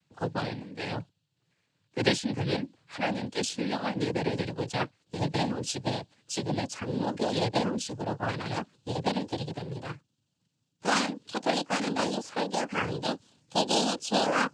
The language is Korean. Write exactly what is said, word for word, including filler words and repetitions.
가까웠는데요. 그 대신 그는 하나님께 신령한 예배를 드리고자 예배로 집에 지금의 장로교 예배형식으로 얼마나 예배를 드리게 됩니다. 또한 가톨릭과는 달리 설교 가운데 개개인의 지혜와